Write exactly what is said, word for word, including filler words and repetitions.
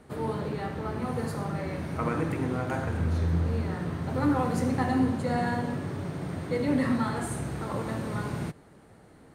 Full, iya, pulangnya udah sore. Abangnya tinggal olahraga terus ya? Iya, tapi kan kalau di sini kadang hujan, jadi udah males kalau udah pulang.